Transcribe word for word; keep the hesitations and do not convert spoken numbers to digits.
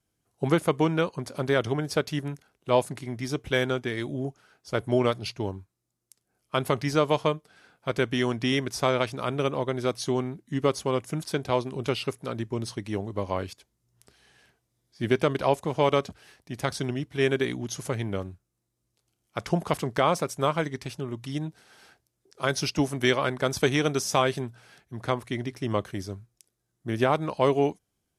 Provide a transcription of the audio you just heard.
Umweltverbunde und Anti-Atom-Initiativen laufen gegen diese Pläne der E U seit Monaten Sturm. Anfang dieser Woche hat der B U N D mit zahlreichen anderen Organisationen über zweihundertfünfzehntausend Unterschriften an die Bundesregierung überreicht. Sie wird damit aufgefordert, die Taxonomiepläne der E U zu verhindern. Atomkraft und Gas als nachhaltige Technologien einzustufen wäre ein ganz verheerendes Zeichen im Kampf gegen die Klimakrise. Milliarden Euro